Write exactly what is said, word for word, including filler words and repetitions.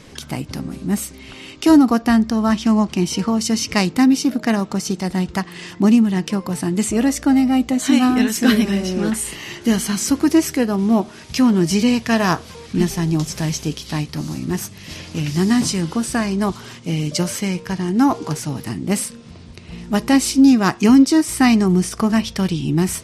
いきたいと思います。今日のご担当は兵庫県司法書士会伊丹支部からお越しいただいた森村京子さんです。よろしくお願いいたします。はい、よろしくお願いします。では早速ですけども、今日の事例から皆さんにお伝えしていきたいと思います。えー、ななじゅうごさいの、えー、女性からのご相談です。私にはよんじゅっさいの息子が一人います。